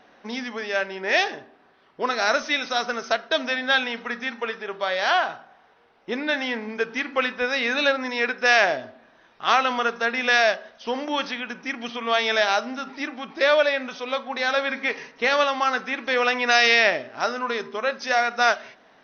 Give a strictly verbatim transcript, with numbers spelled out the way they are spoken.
நீதிபதியா நீனு? உனக்கு அரசியல் சாசன சட்டம் தெரிந்தால் நீ இப்படி தீர்ப்பளித்திருப்பாயா? என்ன நீ இந்த தீர்ப்பளித்ததை எதுல இருந்து நீ எடுத்த? ஆலமரத்தடியில சொம்பு வச்சுக்கிட்டு தீர்ப்பு சொல்லுவாங்களே, அந்த தீர்ப்பு தேவலை என்று சொல்லக்கூடிய அளவிற்கு கேவலமான தீர்ப்பை வழங்கினாயே, அதனுடைய தொடர்ச்சியாகத்தான்